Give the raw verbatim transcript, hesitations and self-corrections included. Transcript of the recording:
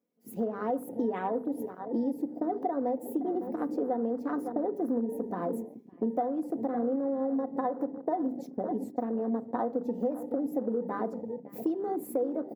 reais e altos, e isso compromete significativamente as contas municipais. Então, isso para mim não é uma pauta política, isso para mim é uma pauta de responsabilidade financeira